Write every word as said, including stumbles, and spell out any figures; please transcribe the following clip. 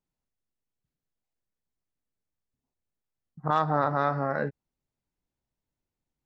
हाँ हाँ हाँ हाँ।